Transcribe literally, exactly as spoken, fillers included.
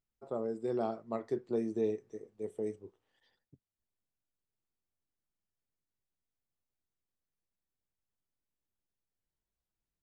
a través de la marketplace de, de, de Facebook.